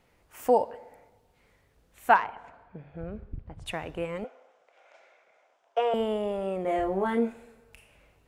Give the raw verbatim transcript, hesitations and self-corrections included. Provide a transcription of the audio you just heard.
four, five. Mm-hmm. Let's try again. And uh, one,